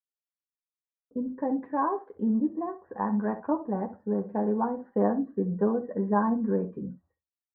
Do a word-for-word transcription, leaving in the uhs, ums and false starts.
In contrast, IndiePlex and Retroplex will televise films with those assigned ratings.